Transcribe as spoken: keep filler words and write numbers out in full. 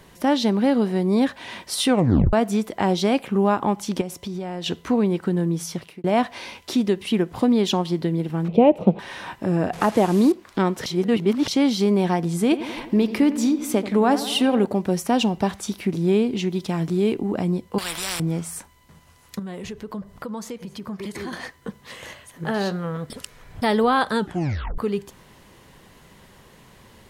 Ça, j'aimerais revenir sur la loi dite AGEC, loi anti-gaspillage pour une économie circulaire, qui depuis le premier janvier deux mille vingt-quatre euh, a permis un tri de déchets généralisé. Mais que dit cette loi sur le compostage en particulier, Julie Carlier ou Agn- Aurélie Agnès ? Je peux com- commencer puis tu compléteras. euh, la loi impose collectif